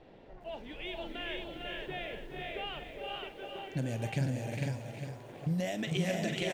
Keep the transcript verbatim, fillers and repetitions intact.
Nem érdekel, nem érdekel. Nem érdekel.